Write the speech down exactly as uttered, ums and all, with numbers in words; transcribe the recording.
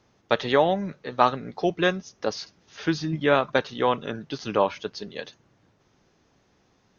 Bataillon waren in Koblenz, das Füsilier-Bataillon in Düsseldorf stationiert.